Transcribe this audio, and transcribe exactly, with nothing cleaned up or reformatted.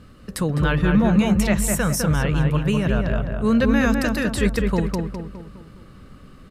betonar hur många intressen som är involverade. Under mötet uttryckte Putin